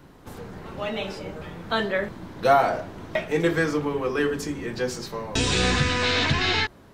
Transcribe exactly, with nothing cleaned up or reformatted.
One nation. Under. God. Indivisible with liberty and justice for all.